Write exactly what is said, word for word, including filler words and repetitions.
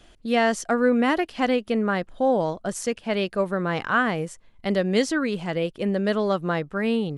Yes, a rheumatic headache in my pole, a sick headache over my eyes, and a misery headache in the middle of my brain.